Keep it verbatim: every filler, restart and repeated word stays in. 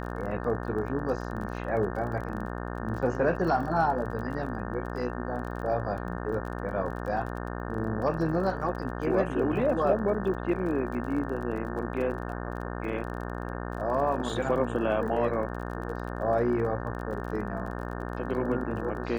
يعني كنت بشوف بس مش قوي فاهم، لكن المسلسلات اللي عملها على زمان لما كبرت هي دي اللي انا شفتها فعشان كده فاكرها وبتاع. وبغض النظر ان هو كان كبر وأفل- وليه هو افلام برضو كتير جديدة زي مرجان احمد مرجان اه مرجان والسفارة احمد في مرجان العمارة اه ايوه فكرتني اه التجربة بس الدنماركية.